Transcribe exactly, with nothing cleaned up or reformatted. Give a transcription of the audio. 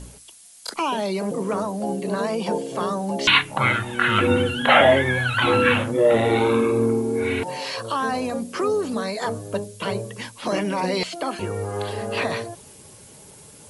I am ground and I have found I improve my appetite when I stuff you.